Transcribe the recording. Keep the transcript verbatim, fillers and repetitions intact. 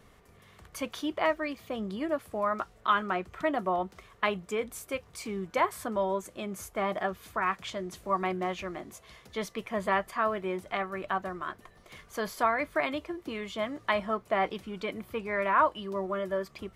To keep everything uniform on my printable, I did stick to decimals instead of fractions for my measurements, just because that's how it is every other month. So sorry for any confusion. I hope that if you didn't figure it out, you were one of those people